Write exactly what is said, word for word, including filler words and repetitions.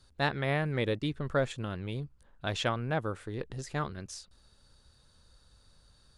That man made a deep impression on me. I shall never forget his countenance.